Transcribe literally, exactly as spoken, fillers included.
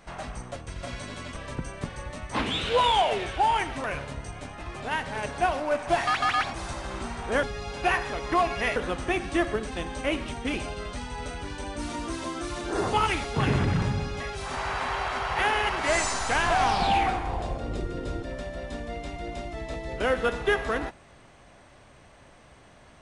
Whoa! Horn drill! That had no effect! There, that's a good hit! There's a big difference in H P. Body slam! And it's down! There's a difference